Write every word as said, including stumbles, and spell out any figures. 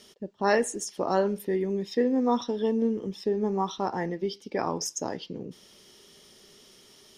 Der Preis ist vor allem für junge Filmemacherinnen und Filmemacher eine wichtige Auszeichnung.